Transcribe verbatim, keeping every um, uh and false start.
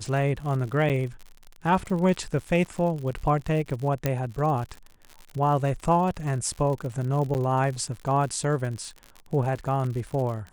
laid on the grave, after which the faithful would partake of what they had brought, while they thought and spoke of the noble lives of God's servants who had gone before.